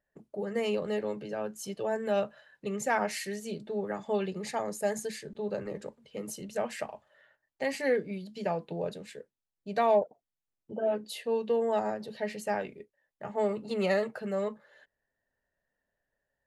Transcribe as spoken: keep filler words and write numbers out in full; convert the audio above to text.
国内有那种比较极端的零下十几度，然后零上三四十度的那种天气比较少，但是雨比较多，就是一到一到秋冬啊就开始下雨，然后一年可能